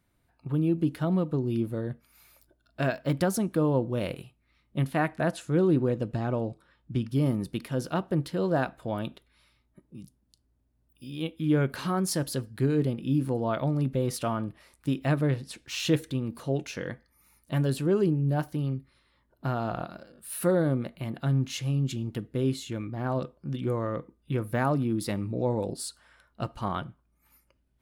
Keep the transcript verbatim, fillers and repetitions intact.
When you become a believer, uh, it doesn't go away. In fact, that's really where the battle begins, because up until that point, y- your concepts of good and evil are only based on the ever-shifting culture, and there's really nothing uh, firm and unchanging to base your mal- your your values and morals upon.